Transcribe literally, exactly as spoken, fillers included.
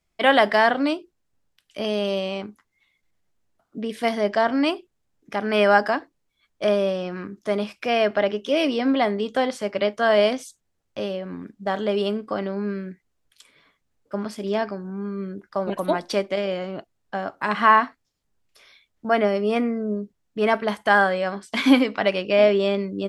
Pero la carne, eh, bifes de carne, carne de vaca. em, tenés que, para que quede bien blandito, el secreto es em, darle bien con un, ¿cómo sería? Con un, como con ¿Ajo? machete. eh, ajá. Bueno, bien, bien aplastado, digamos, para que quede bien, bien